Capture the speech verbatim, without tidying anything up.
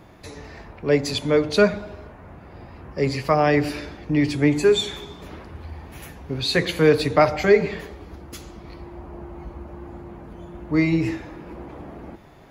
Latest motor, eighty-five newton meters, with a six thirty battery. We